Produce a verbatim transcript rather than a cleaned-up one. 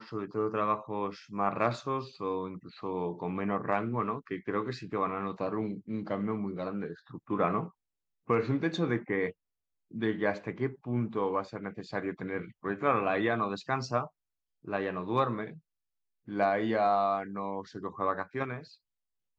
sobre todo trabajos más rasos o incluso con menos rango, ¿no? Que creo que sí que van a notar un, un cambio muy grande de estructura, ¿no? Por el simple hecho de que, de que hasta qué punto va a ser necesario tener, porque claro, la I A no descansa, la I A no duerme, la I A no se coge vacaciones.